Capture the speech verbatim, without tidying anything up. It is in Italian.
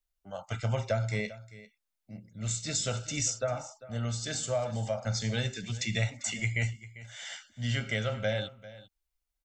Ma perché a volte anche mh, lo stesso artista nello stesso album fa canzoni praticamente tutte identiche. Dici ok, sono belle,